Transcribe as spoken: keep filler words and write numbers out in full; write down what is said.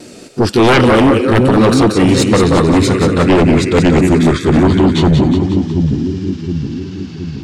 Posteriorment, retornà al seu país per esdevenir secretari del Ministeri d'Afers Exteriors de Luxemburg.